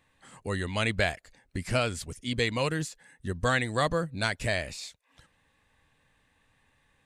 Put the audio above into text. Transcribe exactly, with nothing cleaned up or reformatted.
or your money back. Because with eBay Motors, you're burning rubber, not cash.